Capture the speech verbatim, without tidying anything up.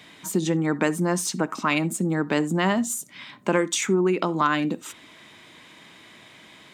message in your business to the clients in your business that are truly aligned